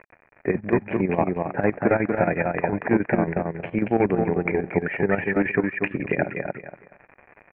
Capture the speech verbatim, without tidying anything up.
デッドキーはタイプライターやコンピューターのキーボードにおける特殊な修飾キーである。